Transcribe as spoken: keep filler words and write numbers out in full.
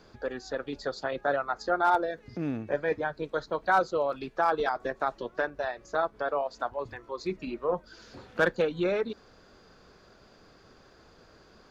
per il Servizio Sanitario Nazionale mm. e vedi anche in questo caso l'Italia ha dettato tendenza, però stavolta in positivo, perché ieri